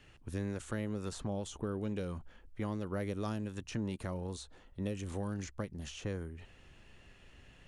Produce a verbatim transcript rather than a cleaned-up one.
Within the frame of the small square window, beyond the ragged line of the chimney cowls, an edge of orange brightness showed.